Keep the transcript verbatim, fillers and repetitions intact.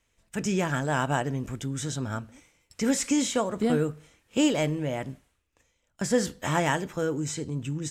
Fordi jeg har aldrig arbejdet med en producer som ham. Det var skide sjovt at prøve. Ja. Helt anden verden. Og så har jeg aldrig prøvet at udsende en jule